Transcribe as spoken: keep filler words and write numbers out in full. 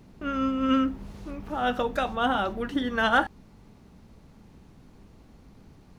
อืมพาเขากลับมาหากูทีนะ